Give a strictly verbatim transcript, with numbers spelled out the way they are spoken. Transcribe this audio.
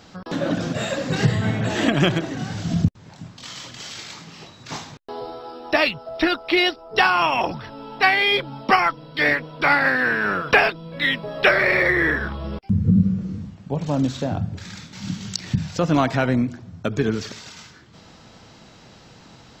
They took his dog. They bucked it there. Stuck it there. What have I missed out? Something like having a bit of